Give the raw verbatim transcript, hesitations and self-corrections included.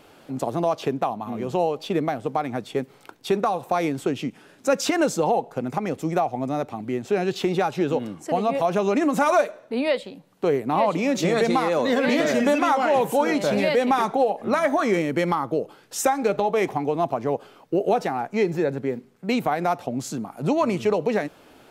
我们早上都要签到嘛，有时候七点半，有时候八点开始签，签到发言顺序，在签的时候，可能他没有注意到黄国昌在旁边，虽然就签下去的时候，嗯、黄国昌咆哮说：“你怎么插队？”林月琴。对，然后林月琴也被骂，林月琴被骂过，郭玉琴也被骂过，赖慧媛也被骂过，三个都被黄国昌咆哮过。我我要讲了，月琴自己在这边，立法院大家同事嘛，如果你觉得我不想。